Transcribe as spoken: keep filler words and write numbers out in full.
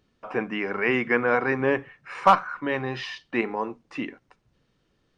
hatten die Regenrinne fachmännisch demontiert.